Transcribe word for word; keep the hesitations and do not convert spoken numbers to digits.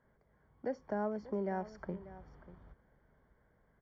досталось милявской